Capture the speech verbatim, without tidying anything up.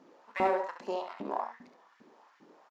bear with the pain anymore.